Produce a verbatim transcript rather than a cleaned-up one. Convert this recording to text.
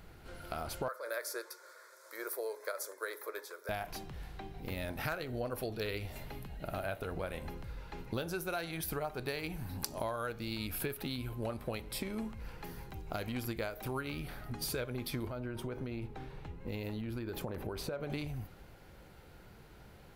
Uh, sparkling exit, beautiful, got some great footage of that, and had a wonderful day uh, at their wedding. Lenses that I use throughout the day are the fifty one point two. I've usually got three seventy-two hundreds with me, and usually the twenty-four seventy.